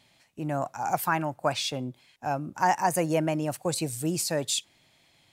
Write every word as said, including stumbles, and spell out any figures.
You know, a final question. Um, as a Yemeni, of course, you've researched